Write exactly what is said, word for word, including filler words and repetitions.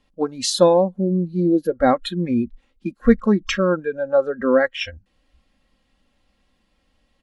When he saw whom he was about to meet, he quickly turned in another direction.